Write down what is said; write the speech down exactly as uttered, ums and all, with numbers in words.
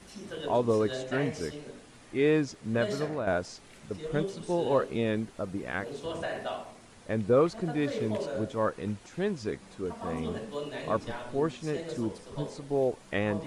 although extrinsic, is nevertheless the principle or end of the action, and those conditions which are intrinsic to a thing are proportionate to its principle and